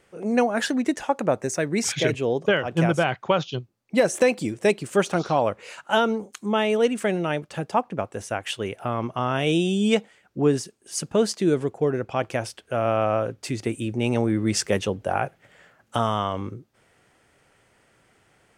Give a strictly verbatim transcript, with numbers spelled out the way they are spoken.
No, actually, we did talk about this. I rescheduled there a podcast. In the back. Question. Yes, thank you. Thank you. First time caller. Um, my lady friend and I had talked about this, actually. Um, I was supposed to have recorded a podcast uh, Tuesday evening, and we rescheduled that. Um,